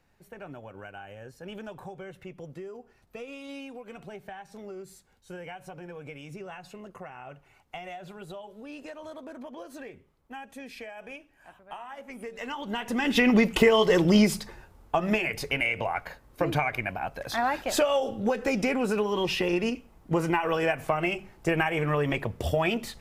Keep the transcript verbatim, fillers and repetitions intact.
They don't know what red eye is. And even though Colbert's people do, they were going to play fast and loose, so they got something that would get easy laughs from the crowd. And as a result, we get a little bit of publicity. Not too shabby. Everybody I think that, and not to mention, we've killed at least a minute in A Block from talking about this. I like it. So what they did, was it a little shady? Was it not really that funny? Did it not even really make a point?